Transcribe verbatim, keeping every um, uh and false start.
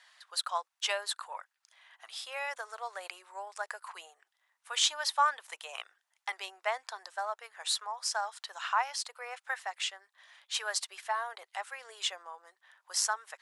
was called Joe's Court, and here the little lady ruled like a queen, for she was fond of the game, and being bent on developing her small self to the highest degree of perfection, she was to be found at every leisure moment with some